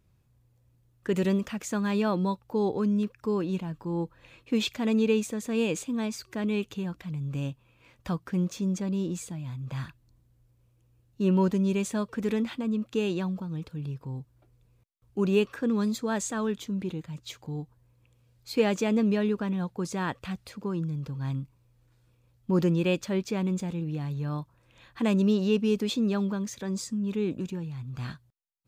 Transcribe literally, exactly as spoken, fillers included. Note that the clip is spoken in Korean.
그들은 각성하여 먹고 옷 입고 일하고 휴식하는 일에 있어서의 생활 습관을 개혁하는데 더 큰 진전이 있어야 한다. 이 모든 일에서 그들은 하나님께 영광을 돌리고 우리의 큰 원수와 싸울 준비를 갖추고 쇠하지 않는 면류관을 얻고자 다투고 있는 동안 모든 일에 절제하는 자를 위하여 하나님이 예비해 두신 영광스러운 승리를 누려야 한다.